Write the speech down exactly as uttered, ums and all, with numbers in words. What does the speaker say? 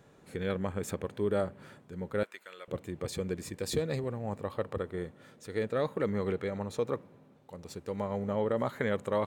generar más esa apertura democrática en la participación de licitaciones y bueno, vamos a trabajar para que se genere trabajo, lo mismo que le pedimos nosotros cuando se toma una obra más, generar trabajo